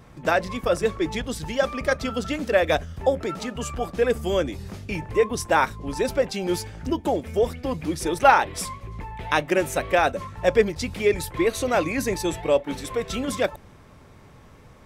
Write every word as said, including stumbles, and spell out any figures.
de fazer pedidos via aplicativos de entrega ou pedidos por telefone e degustar os espetinhos no conforto dos seus lares. A grande sacada é permitir que eles personalizem seus próprios espetinhos de acordo